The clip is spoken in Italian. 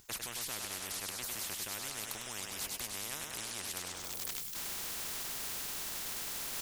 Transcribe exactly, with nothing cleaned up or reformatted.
responsabile dei servizi sociali nei comuni di Spinea e Jesolo.